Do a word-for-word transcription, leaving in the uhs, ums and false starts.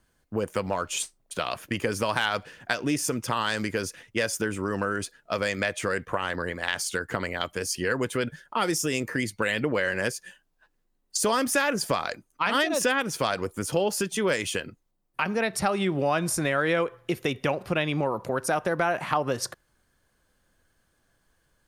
with the March stuff, because they'll have at least some time, because yes, there's rumors of a Metroid Prime remaster coming out this year, which would obviously increase brand awareness. So I'm satisfied. I'm, I'm gonna, satisfied with this whole situation. I'm going to tell you one scenario, if they don't put any more reports out there about it, how this